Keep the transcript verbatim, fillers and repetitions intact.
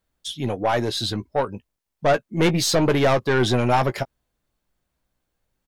you know, why this is important. But maybe somebody out there is in an avocado